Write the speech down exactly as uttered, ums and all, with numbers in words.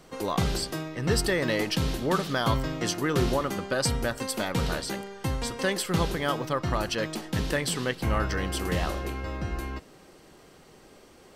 blogs. In this day and age, word of mouth is really one of the best methods of advertising. So thanks for helping out with our project, and thanks for making our dreams a reality.